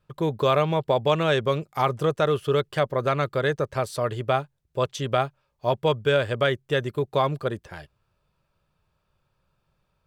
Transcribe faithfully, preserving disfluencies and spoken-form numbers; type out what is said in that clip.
କୁ ଗରମ ପବନ ଏବଂ ଆର୍ଦ୍ରତାରୁ ସୁରକ୍ଷା ପ୍ରଦାନ କରେ ତଥା ସଢ଼ିବା, ପଚିବା, ଅପବ୍ୟୟ ହେବା ଇତ୍ୟାଦିକୁ କମ୍ କରିଥାଏ ।